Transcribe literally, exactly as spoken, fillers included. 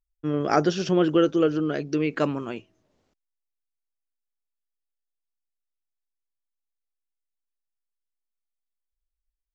উম, আদর্শ সমাজ গড়ে তোলার জন্য একদমই কাম্য নয়।